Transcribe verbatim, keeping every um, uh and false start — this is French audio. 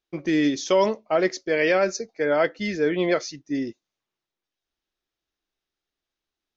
compter son à l'expérience qu'elle a acquise à l'université.